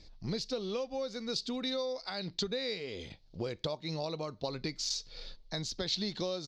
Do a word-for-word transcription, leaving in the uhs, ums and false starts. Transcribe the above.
Mister Lobo is in the studio, and today we're talking all about politics, and especially because